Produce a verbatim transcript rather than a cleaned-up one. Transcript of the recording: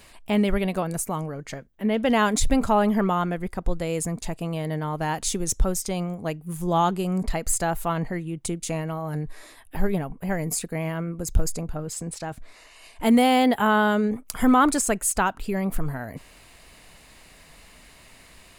and they were going to go on this long road trip. And they've been out, and she's been calling her mom every couple of days and checking in and all that. She was posting like vlogging type stuff on her YouTube channel, and her, you know, her Instagram was posting posts and stuff. And then um, her mom just like stopped hearing from her.